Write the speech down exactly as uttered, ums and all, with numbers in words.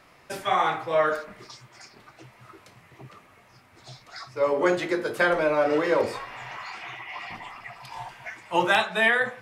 That's fine, Clark. So when'd you get the tenement on wheels? Oh, that there?